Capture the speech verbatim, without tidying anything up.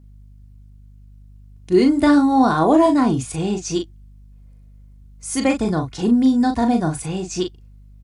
分断を煽らない政治。すべての県民のための政治。